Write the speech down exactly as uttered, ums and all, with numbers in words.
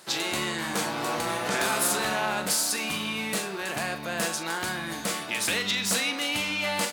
I said I'd see you at half past nine. You said you'd see me